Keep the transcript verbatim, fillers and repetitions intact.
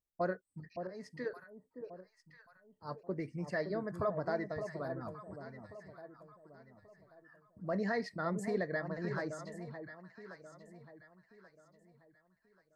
और मर्सराइज्ड आपको देखनी चाहिए, और मैं थोड़ा बता देता हूँ इसके बारे में आपको। मनी हाइस्ट नाम से ही लग रहा है, मनी हाइस्ट।